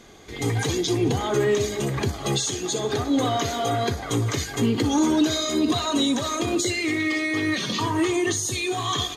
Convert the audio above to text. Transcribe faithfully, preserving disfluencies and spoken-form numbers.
空中大瑞寻找港湾，不能把你忘记，爱的希望。